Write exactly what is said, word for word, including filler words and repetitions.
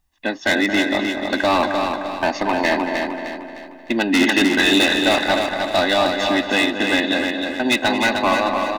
การแสงที่ดีก่อนแล้วก็หาสมัครงานที่มันดีขึ้นไปเรื่อยๆก็ต่อยอดชีวิตตัวเองขึ้นไปเรื่อยๆถ้ามีตังค์มากพอ